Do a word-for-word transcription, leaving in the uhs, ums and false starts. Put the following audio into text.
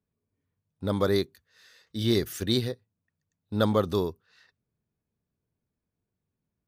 Number ایک، یہ free ہے۔ نمبر دو،